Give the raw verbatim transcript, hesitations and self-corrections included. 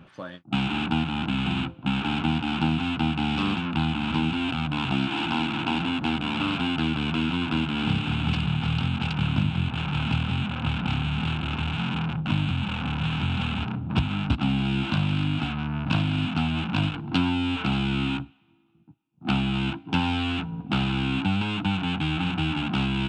playing.